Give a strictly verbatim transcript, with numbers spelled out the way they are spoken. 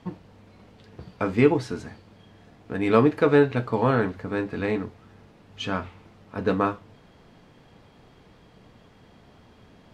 הווירוס הזה, ואני לא מתכוונת לקורונה, אני מתכוונת אלינו, שהאדמה